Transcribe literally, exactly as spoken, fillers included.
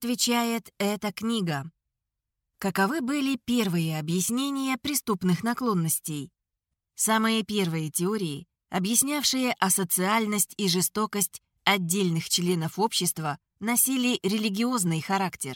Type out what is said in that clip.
отвечает эта книга. Каковы были первые объяснения преступных наклонностей? Самые первые теории, объяснявшие асоциальность и жестокость отдельных членов общества, носили религиозный характер.